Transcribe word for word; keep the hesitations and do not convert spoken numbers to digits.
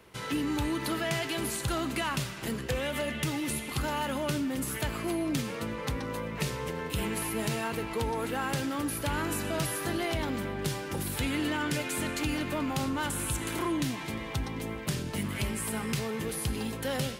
I motorvägens skugga, en överdos på Skärholmens station. Insnöade gårdar någonstans på Österlen, och fyllan växer till på mammas krog. En ensam Volvo sliter